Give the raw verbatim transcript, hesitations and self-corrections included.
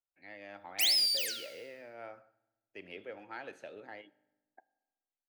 Ngay Hội An nó sẽ dễ, ơ, tìm hiểu về văn hóa lịch sử hay.